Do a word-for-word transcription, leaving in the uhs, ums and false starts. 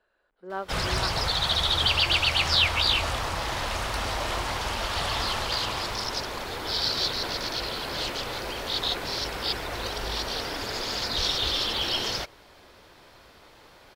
Love life.